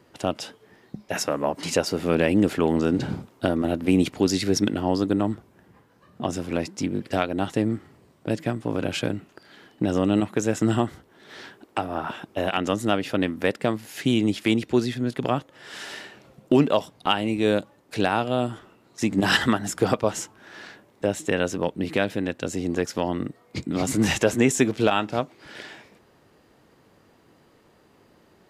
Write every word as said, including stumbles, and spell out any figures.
hat. Das war überhaupt nicht das, wofür wir da hingeflogen sind. Äh, man hat wenig Positives mit nach Hause genommen. Außer vielleicht die Tage nach dem Wettkampf, wo wir da schön in der Sonne noch gesessen haben. Aber äh, ansonsten habe ich von dem Wettkampf viel, nicht wenig Positives mitgebracht. Und auch einige klare Signale meines Körpers, dass der das überhaupt nicht geil findet, dass ich in sechs Wochen was das nächste geplant habe.